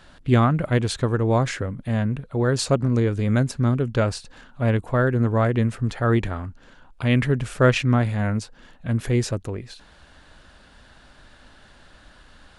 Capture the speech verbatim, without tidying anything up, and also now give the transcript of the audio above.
Beyond, I discovered a washroom, and, aware suddenly of the immense amount of dust I had acquired in the ride in from Tarrytown, I entered to freshen my hands and face at the least.